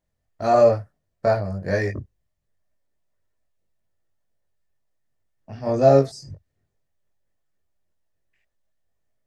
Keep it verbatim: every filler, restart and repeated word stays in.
اه فاهمك ايوه. هو ده بس.